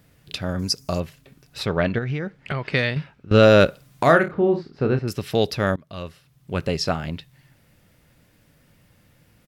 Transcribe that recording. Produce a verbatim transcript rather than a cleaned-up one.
terms of surrender here. Okay. The articles, so this is the full term of what they signed.